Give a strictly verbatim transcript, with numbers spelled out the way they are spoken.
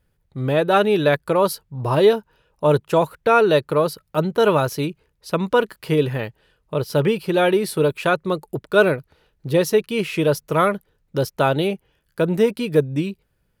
मैदानी लैक्रोस बाह्य और चौखटा लैक्रोस अन्तर्वासी संपर्क खेल हैं और सभी खिलाड़ी सुरक्षात्मक उपकरण, जैसे कि शिरस्त्राण, दस्ताने, कंधे की गद्दी